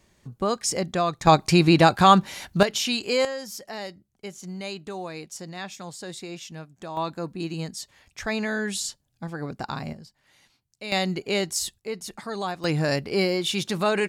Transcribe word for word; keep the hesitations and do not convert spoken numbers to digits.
books at dog talk t v dot com. But she is, uh, it's N A D O I. It's the National Association of Dog Obedience Trainers. I forget what the I is. And it's it's her livelihood. It, she's devoted